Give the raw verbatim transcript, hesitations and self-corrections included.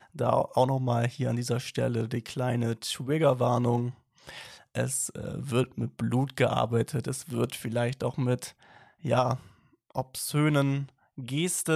Da auch nochmal hier an dieser Stelle die kleine Triggerwarnung. Es äh, wird mit Blut gearbeitet, es wird vielleicht auch mit, ja, obszönen Gesten